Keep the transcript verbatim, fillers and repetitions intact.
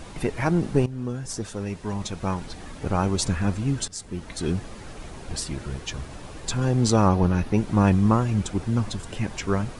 If it hadn't been mercifully brought about that I was to have you to speak to, pursued Rachel, times are when I think my mind would not have kept right.